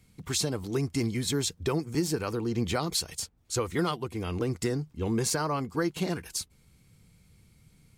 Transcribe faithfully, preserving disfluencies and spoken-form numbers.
percent of LinkedIn users don't visit other leading job sites. So if you're not looking on LinkedIn, you'll miss out on great candidates